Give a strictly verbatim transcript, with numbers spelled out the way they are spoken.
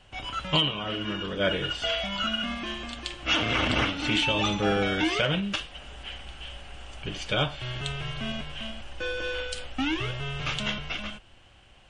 Oh no, I remember where that is. Uh, seashell number seven. Good stuff.